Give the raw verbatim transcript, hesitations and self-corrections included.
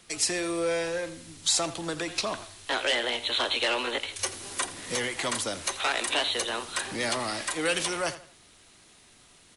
To uh, sample my big clock? Not really, I'd just like to get on with it. Here it comes then. Quite impressive though. Yeah, alright. You ready for the record?